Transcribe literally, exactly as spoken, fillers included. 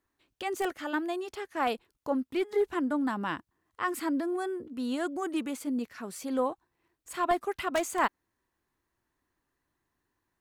Cancel खालामनायनि थाखाय complete refund दं नामा? आं सानदोंमोन बेयो गुदि बेसेननि खावसेल'। साबायखर थाबाय, सार।